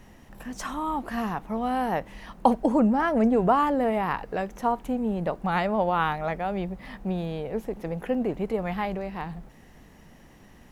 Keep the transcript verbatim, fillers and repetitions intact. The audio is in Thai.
ก็ชอบค่ะเพราะว่าอบอุ่นมากเหมือนอยู่บ้านเลยอ่ะแล้วชอบที่มีดอกไม้มาวางแล้วก็มีมีรู้สึกจะเป็นเครื่องดื่มที่เตรียมไว้ให้ด้วยค่ะ